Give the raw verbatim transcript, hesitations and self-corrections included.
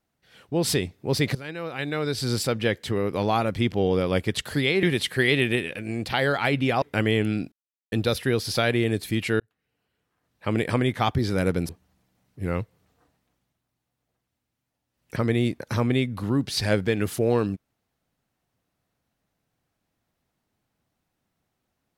We'll see. We'll see. Because I know I know this is a subject to a, a lot of people that like it's created. It's created an entire ideology. I mean, industrial society in its future. How many how many copies of that have been, you know? How many how many groups have been formed?